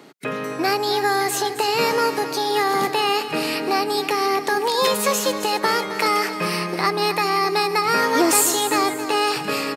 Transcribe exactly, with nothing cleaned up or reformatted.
何をしても不器用で、何かとミスしてばっかダメダメな私だって